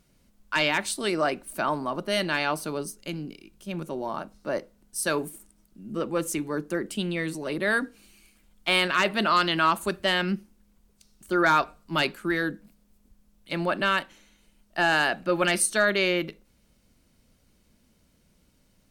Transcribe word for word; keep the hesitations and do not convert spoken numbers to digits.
I actually, like, fell in love with it, and I also was, and it came with a lot, but, so, let's see, we're thirteen years later, and I've been on and off with them throughout my career and whatnot, uh, but when I started